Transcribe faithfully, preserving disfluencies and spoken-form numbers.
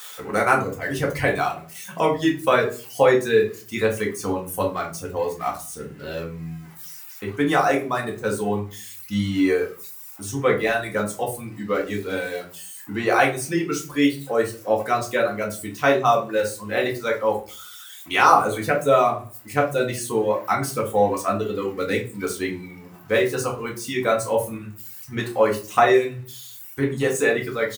Oder ein anderer Tag, ich habe keine Ahnung. Auf jeden Fall heute die Reflexion von meinem zweitausendachtzehn. Ähm, ich bin ja allgemein eine Person, die super gerne ganz offen über ihre über ihr eigenes Leben spricht, euch auch ganz gerne an ganz viel teilhaben lässt und ehrlich gesagt auch, ja, also ich habe da, ich habe da nicht so Angst davor, was andere darüber denken, deswegen werde ich das auch jetzt hier ganz offen mit euch teilen. Bin ich jetzt ehrlich gesagt